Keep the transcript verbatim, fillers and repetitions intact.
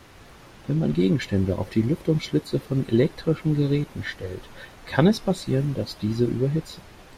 Wenn man Gegenstände auf die Lüftungsschlitze von elektrischen Geräten stellt, kann es passieren, dass diese überhitzen.